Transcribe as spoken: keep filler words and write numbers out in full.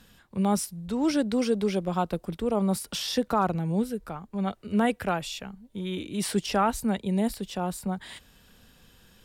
У нас дуже-дуже-дуже багата культура, у нас шикарна музика, вона найкраща, і, і сучасна, і не сучасна.